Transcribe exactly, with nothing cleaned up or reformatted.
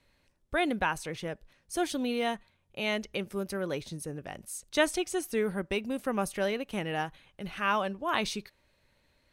brand ambassadorship, social media, and influencer relations and events. Jess takes us through her big move from Australia to Canada and how and why she